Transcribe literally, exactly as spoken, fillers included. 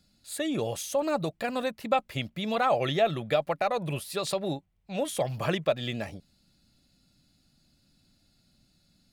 ସେଇ ଅସନା ଦୋକାନରେ ଥିବା ଫିମ୍ପିମରା ଅଳିଆ ଲୁଗାପଟାର ଦୃଶ୍ୟ ସବୁ ମୁଁ ସମ୍ଭାଳି ପାରିଲି ନାହିଁ।